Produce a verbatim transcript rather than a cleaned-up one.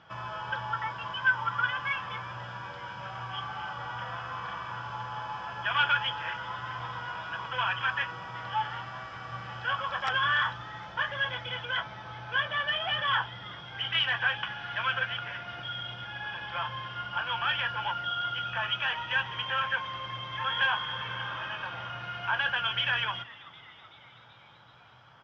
あなたの未来を